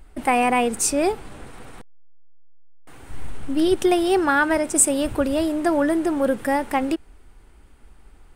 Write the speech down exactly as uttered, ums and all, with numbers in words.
தயாராகிருச்சு. வீட்டிலையே மாவரைச்சி செய்யக்கூடிய இந்த உளுந்து முறுக்கை கண்டி